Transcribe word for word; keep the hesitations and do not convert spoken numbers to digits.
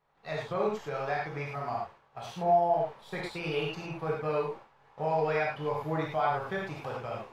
as boats go, that could be from a, a small sixteen, eighteen foot boat all the way up to a forty-five or fifty foot boat.